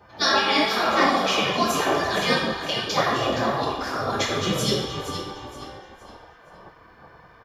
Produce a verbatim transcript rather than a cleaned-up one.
老年人讨饭饮食不强的特征，给诈骗团伙可乘之机。